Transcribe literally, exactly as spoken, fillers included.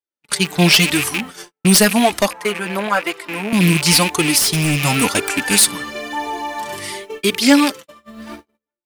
pris congé de vous, nous avons emporté le nom avec nous en nous disant que le cygne n'en aurait plus besoin. Eh bien,